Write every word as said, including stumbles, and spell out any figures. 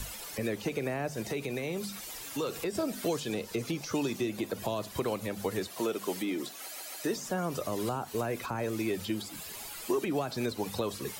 and they're kicking ass and taking names, look, it's unfortunate if he truly did get the pause put on him for his political views. This sounds a lot like Hialeah Juicy. We'll be watching this one closely.